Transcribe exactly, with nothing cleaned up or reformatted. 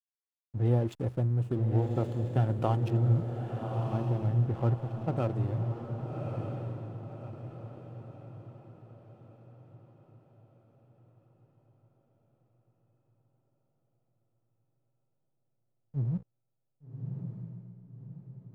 Veya işte efendime söyleyeyim Warcraft'ın bir tane dungeon'ın yani bir haritası kadardı ya. Hı hı.